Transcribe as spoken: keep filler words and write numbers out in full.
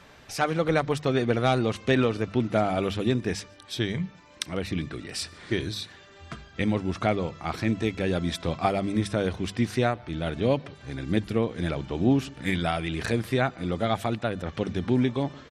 ¿Sabes lo que le ha puesto de verdad los pelos de punta a los oyentes? Sí. A ver si lo intuyes. ¿Qué es? Hemos buscado a gente que haya visto a la ministra de Justicia, Pilar Llop, en el metro, en el autobús, en la diligencia, en lo que haga falta de transporte público.